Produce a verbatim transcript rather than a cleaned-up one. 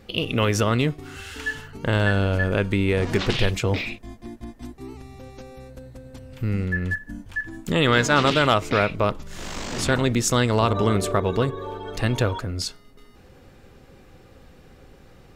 noise on you. Uh, that'd be a good potential. Hmm. Anyways, I don't know, they're not a threat, but certainly be slaying a lot of balloons, probably. Ten tokens.